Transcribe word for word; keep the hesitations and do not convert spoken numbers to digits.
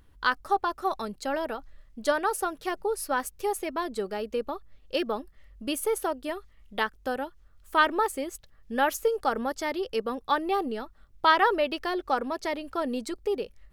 ଆଖପାଖ ଅଞ୍ଚଳର ଜନସଂଖ୍ୟାକୁ ସ୍ୱାସ୍ଥ୍ୟସେବା ଯୋଗାଇଦେବ ଏବଂ ବିଶେଷଜ୍ଞ, ଡାକ୍ତର, ଫାର୍ମାସିଷ୍ଟ, ନର୍ସିଂ କର୍ମଚାରୀ ଏବଂ ଅନ୍ୟାନ୍ୟ ପାରାମେଡିକାଲ କର୍ମଚାରୀଙ୍କ ନିଯୁକ୍ତିରେ